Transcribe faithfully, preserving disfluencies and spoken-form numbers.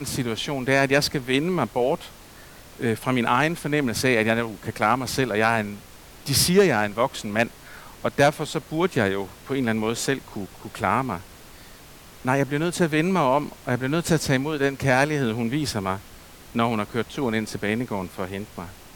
situation, det er, at jeg skal vende mig bort øh, fra min egen fornemmelse af, at jeg nu kan klare mig selv, og jeg er en, de siger, at jeg er en voksen mand, og derfor så burde jeg jo på en eller anden måde selv kunne, kunne klare mig. Nej, jeg bliver nødt til at vende mig om, og jeg bliver nødt til at tage imod den kærlighed, hun viser mig, når hun har kørt turen ind til banegården for at hente mig.